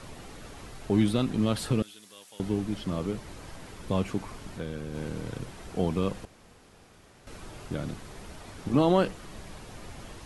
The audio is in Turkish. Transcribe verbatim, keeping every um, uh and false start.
O yüzden üniversite öğrencileri daha fazla olduğu için abi daha çok ee, orada yani bunu ama